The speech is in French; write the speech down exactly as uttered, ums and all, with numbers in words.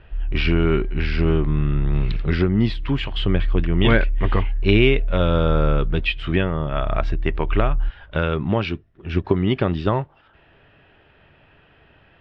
Je, je, je mise tout sur ce mercredi au Milk. Ouais, d'accord. Et euh, bah, tu te souviens, à, à cette époque-là, euh, moi, je, je communique en disant